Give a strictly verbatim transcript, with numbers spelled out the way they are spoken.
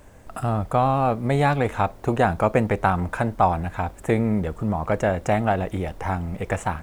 เอ่อก็ไม่ยากเลยครับทุกอย่างก็เป็นไปตามขั้นตอนนะครับซึ่งเดี๋ยวคุณหมอก็จะแจ้งรายละเอียดทางเอกสาร